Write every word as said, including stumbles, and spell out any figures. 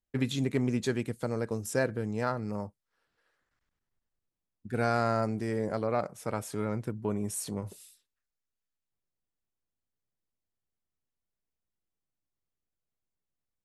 I vicini che mi dicevi che fanno le conserve ogni anno. Grandi, allora sarà sicuramente buonissimo.